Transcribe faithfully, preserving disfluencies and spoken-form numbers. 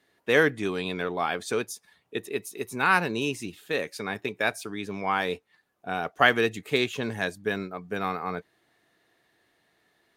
they're doing in their lives. So it's it's it's it's not an easy fix, and I think that's the reason why uh, private education has been been on on a